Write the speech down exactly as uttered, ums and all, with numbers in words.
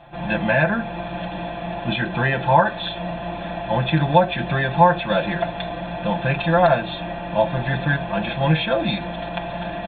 Did it matter? Was your three of hearts? I want you to watch your three of hearts right here. Don't take your eyes off of your three. I just want to show you.